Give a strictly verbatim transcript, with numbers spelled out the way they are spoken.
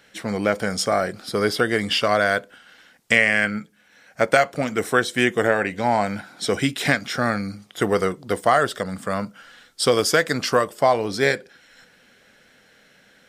from the left-hand side. So they start getting shot at. And at that point, the first vehicle had already gone. So he can't turn to where the, the fire is coming from. So the second truck follows it.